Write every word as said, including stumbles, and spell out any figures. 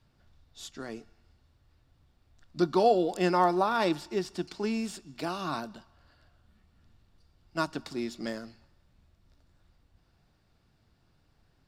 straight. The goal in our lives is to please God, not to please man.